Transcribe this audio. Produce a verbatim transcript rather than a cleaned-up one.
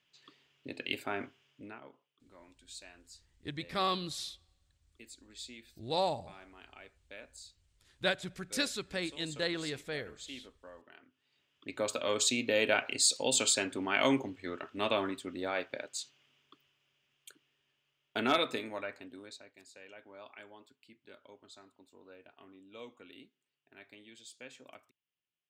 that if I'm now going to send, it becomes data, it's received law by my iPad. That to participate in daily affairs. Receiver program, because the O C data is also sent to my own computer, not only to the iPad. Another thing what I can do is I can say like, well, I want to keep the Open Sound Control data only locally, and I can use a special application